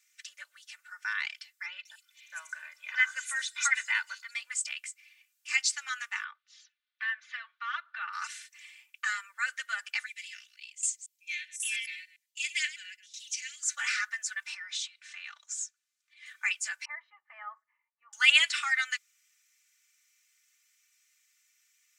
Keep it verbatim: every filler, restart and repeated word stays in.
that we can provide, right? That's so good, yeah. That's the first part of that. Let them make mistakes. Catch them on the bounce. Um, so Bob Goff um, wrote the book Everybody Always. Yes. And in that book, he tells what happens when a parachute fails. All right, so a parachute fails, you land hard on the